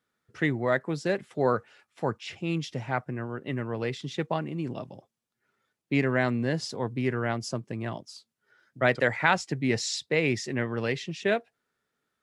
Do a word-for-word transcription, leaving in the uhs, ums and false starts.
prerequisite for for change to happen in a, in a relationship on any level, be it around this or be it around something else, right? There has to be a space in a relationship